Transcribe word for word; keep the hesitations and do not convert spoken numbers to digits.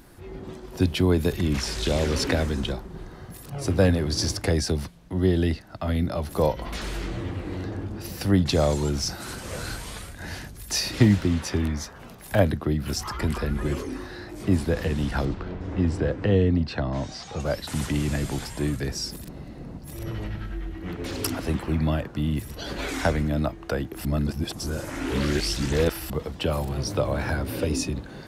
The joy that is Java Scavenger. So then it was just a case of, really, I mean, I've got three Jawas, two B twos, and a Grievous to contend with. Is there any hope? Is there any chance of actually being able to do this? I think we might be having an update from under this uh, of Jawas that I have facing